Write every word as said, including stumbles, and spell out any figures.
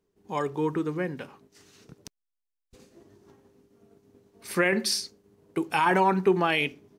or go to the vendor. Friends, to add on to my